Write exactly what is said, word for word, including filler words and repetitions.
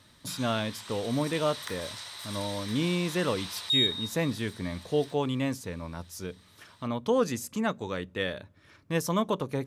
しない、ちょっと思い出があって、あのにせんじゅうきゅう、にせんじゅうきゅうねん高校にねん生の夏、あの当時好きな子がいて、でその子と結